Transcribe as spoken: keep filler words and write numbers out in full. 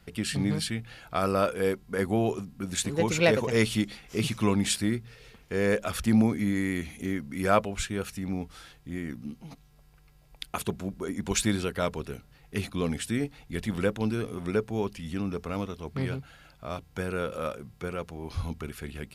και συνείδηση, mm-hmm. αλλά ε, εγώ δυστυχώς έχω, έχει, έχει κλονιστεί ε, αυτή μου η, η, η άποψη, αυτή μου η, αυτό που υποστήριζα κάποτε. Έχει κλονιστεί γιατί βλέπονται, βλέπω ότι γίνονται πράγματα τα οποία mm-hmm. α, πέρα, α, πέρα από περιφερειακή